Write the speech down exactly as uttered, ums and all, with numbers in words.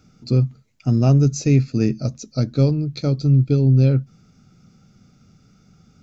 and landed safely at Agon-Coutainville near